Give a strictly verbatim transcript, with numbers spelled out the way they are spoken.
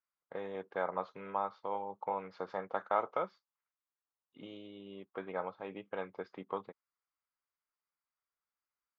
Eh, te armas un mazo con sesenta cartas y pues digamos hay diferentes tipos de...